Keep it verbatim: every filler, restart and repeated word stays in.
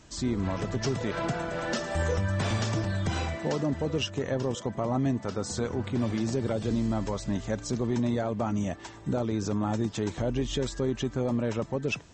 Si možete čuti. Povodom podrške Evropskog parlamenta da se ukinu vize građanima Bosne i Hercegovine i Albanije, Dalida Mladića i Hadžića stoji čitava mreža podrške